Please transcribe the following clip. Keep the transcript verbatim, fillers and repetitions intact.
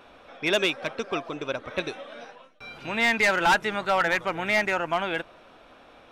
நிலைமை கட்டுக்குள் கொண்டு வரப்பட்டது. முனியாண்டி அவர்கள் அதிமுகவோட வேட்பாளர் முனியாண்டி அவர்கள் மனு